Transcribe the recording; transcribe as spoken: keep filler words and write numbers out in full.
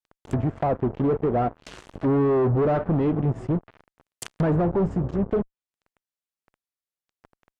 De fato, eu queria pegar o buraco negro em si, mas não consegui, então